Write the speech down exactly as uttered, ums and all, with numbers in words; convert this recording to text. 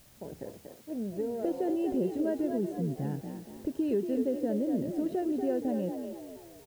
패션이 대중화되고 있습니다. 특히 요즘 패션은 소셜미디어 상에